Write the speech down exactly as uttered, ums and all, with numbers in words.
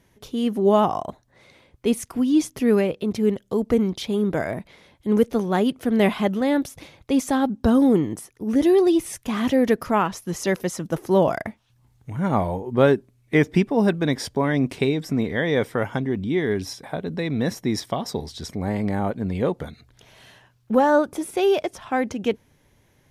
cave wall. They squeezed through it into an open chamber, and with the light from their headlamps, they saw bones literally scattered across the surface of the floor. Wow, but if people had been exploring caves in the area for a hundred years, how did they miss these fossils just laying out in the open? Well, to say it's hard to get